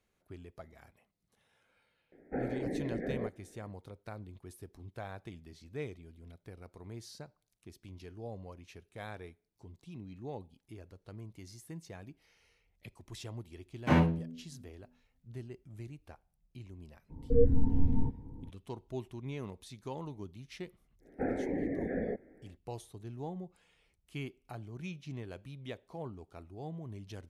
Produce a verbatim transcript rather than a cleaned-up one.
quelle pagane. In relazione al tema che stiamo trattando in queste puntate, il desiderio di una terra promessa, che spinge l'uomo a ricercare continui luoghi e adattamenti esistenziali, ecco, possiamo dire che la Bibbia ci svela delle verità illuminanti. Il dottor Paul Tournier, uno psicologo, dice nel suo libro Il posto dell'uomo che all'origine la Bibbia colloca l'uomo nel giardino